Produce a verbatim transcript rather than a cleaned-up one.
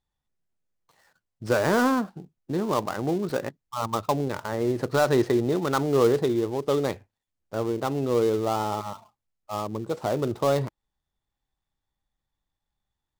Rẻ á, nếu mà bạn muốn rẻ mà mà không ngại thực ra thì thì nếu mà năm người á thì vô tư này, tại vì năm người là, ờ, mình có thể mình thuê